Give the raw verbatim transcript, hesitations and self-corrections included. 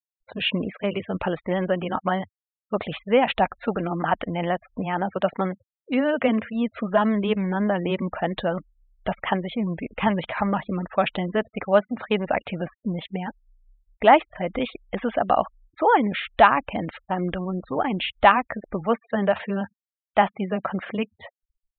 zwischen Israelis und Palästinensern, die nochmal wirklich sehr stark zugenommen hat in den letzten Jahren, also dass man irgendwie zusammen nebeneinander leben könnte, das kann sich irgendwie, kann sich kaum noch jemand vorstellen, selbst die größten Friedensaktivisten nicht mehr. Gleichzeitig ist es aber auch so eine starke Entfremdung und so ein starkes Bewusstsein dafür, dass dieser Konflikt